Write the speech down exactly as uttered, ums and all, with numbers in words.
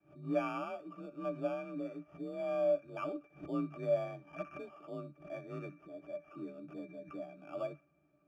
Ja, ich würde mal sagen, der ist sehr laut und sehr hektisch und er redet sehr, sehr viel und sehr, sehr gerne. Aber ich